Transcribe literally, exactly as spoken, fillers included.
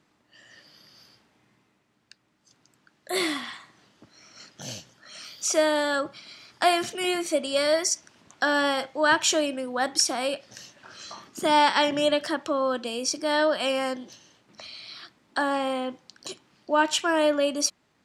So, I have new videos, uh, well actually a new website that I made a couple of days ago, and uh, watch my latest